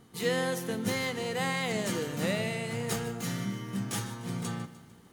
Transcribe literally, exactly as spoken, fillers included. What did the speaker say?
Just a minute and a half.